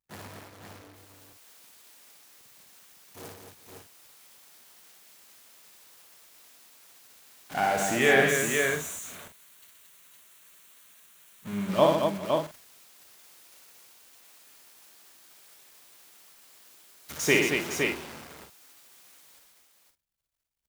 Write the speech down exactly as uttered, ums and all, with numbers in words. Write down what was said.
Así es. Así es. No, no, no. Sí, sí, sí.